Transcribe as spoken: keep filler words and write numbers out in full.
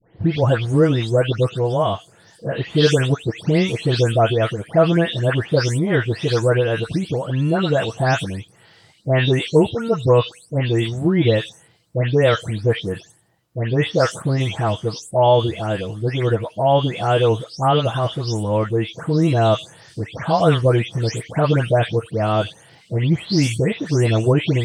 people have really read the book of the law. Uh, it should have been with the king, it should have been by the Ark of the Covenant, and every seven years they should have read it as a people, and none of that was happening. And they open the book, and they read it, and they are convicted. And they start cleaning house of all the idols. They get rid of all the idols out of the house of the Lord. They clean up. They call everybody to make a covenant back with God. And you see basically an awakening